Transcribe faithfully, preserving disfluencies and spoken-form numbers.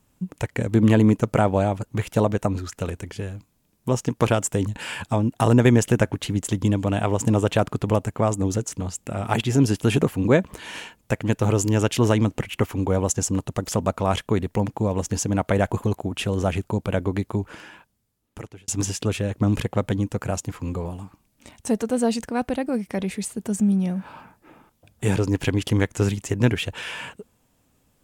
tak by měli mít to právo. Já bych chtěla, aby tam zůstali, takže vlastně pořád stejně. Ale nevím, jestli tak učí víc lidí nebo ne. A vlastně na začátku to byla taková znouzecnost. A až když jsem zjistil, že to funguje, tak mě to hrozně začalo zajímat, proč to funguje. Vlastně jsem na to pak psal bakalářku i diplomku a vlastně se mi na Pajdáku chvilku učil zážitkovou pedagogiku, protože jsem zjistil, že k mému překvapení to krásně fungovalo. Co je to ta zážitková pedagogika, když už jste to zmínil? Já hrozně přemýšlím, jak to říct jednoduše.